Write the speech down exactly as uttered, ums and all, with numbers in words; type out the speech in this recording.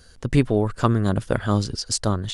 The people were coming out of their houses, astonished.